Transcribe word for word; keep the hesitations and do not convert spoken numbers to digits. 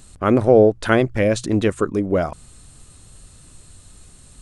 On the whole, time passed indifferently well.